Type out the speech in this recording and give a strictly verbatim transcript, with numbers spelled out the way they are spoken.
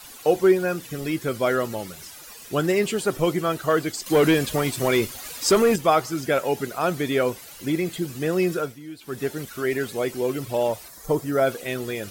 Opening them can lead to viral moments. When the interest of Pokemon cards exploded in twenty twenty, some of these boxes got opened on video, leading to millions of views for different creators like Logan Paul, PokeRev, and Liam.